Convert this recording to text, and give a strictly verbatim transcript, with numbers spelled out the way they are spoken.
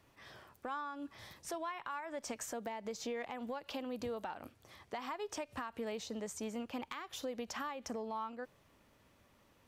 Wrong. So why are the ticks so bad this year, and what can we do about them? The heavy tick population this season can actually be tied to the longer